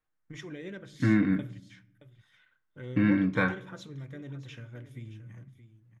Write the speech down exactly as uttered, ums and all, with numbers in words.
مش قليلة بس امم افريج. امم برضو فاهم. بتختلف حسب المكان اللي انت شغال فيه يعني.